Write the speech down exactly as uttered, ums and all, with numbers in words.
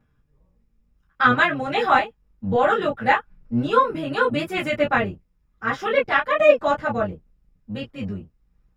আমার মনে হয় বড় লোকরা নিয়ম ভেঙেও বেঁচে যেতে পারে, আসলে টাকাটাই কথা বলে। ব্যক্তি দুই।